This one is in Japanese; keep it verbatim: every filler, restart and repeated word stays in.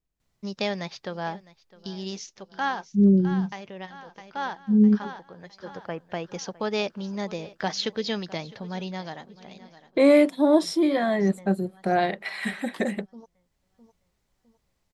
似たような人がイギリスとか、うん、アイルランドとか、うん、韓国の人とかいっぱいいて、そこでみんなで合宿所みたいに泊まりながらみたいな。えー、楽しいじゃないですか、絶対。